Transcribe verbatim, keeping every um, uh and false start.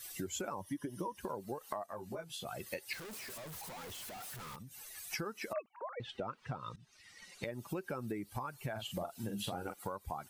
yourself, you can go to our, our, our website at church of christ dot com, church of christ dot com, and click on the podcast button and sign up for our podcast.